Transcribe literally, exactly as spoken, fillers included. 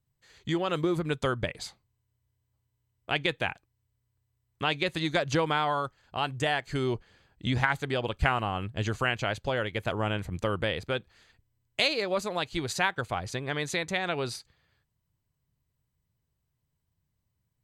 You want to move him to third base. I get that. I get that you've got Joe Mauer on deck who you have to be able to count on as your franchise player to get that run in from third base. But, A, it wasn't like he was sacrificing. I mean, Santana was